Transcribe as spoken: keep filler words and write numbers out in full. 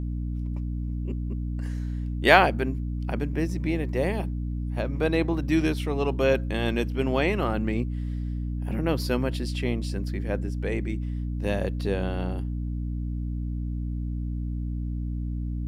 Yeah, I've been I've been busy being a dad. Haven't been able to do this for a little bit, and it's been weighing on me. I don't know, so much has changed since we've had this baby that uh